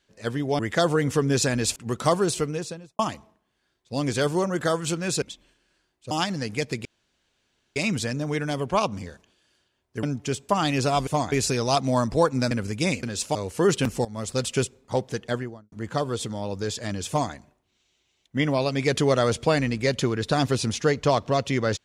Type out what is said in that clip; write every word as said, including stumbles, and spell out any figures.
Everyone recovering from this and is recovers from this and is fine. As long as everyone recovers from this, it's fine, and they get the games in, then we don't have a problem here. The one just fine is obviously a lot more important than the end of the game. And so first and foremost, let's just hope that everyone recovers from all of this and is fine. Meanwhile, let me get to what I was planning to get to. It is time for some Straight Talk, brought to you by